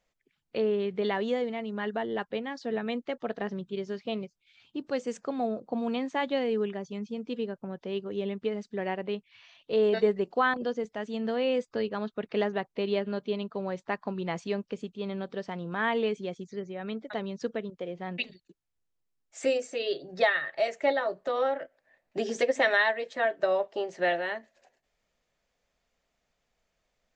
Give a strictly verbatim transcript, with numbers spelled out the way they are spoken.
eh, de la vida de un animal vale la pena solamente por transmitir esos genes. Y pues es como, como un ensayo de divulgación científica, como te digo, y él empieza a explorar de eh, desde cuándo se está haciendo esto, digamos, porque las bacterias no tienen como esta combinación que sí tienen otros animales y así sucesivamente, también súper interesante. Sí, sí, ya. Es que el autor, dijiste que se llama Richard Dawkins, ¿verdad?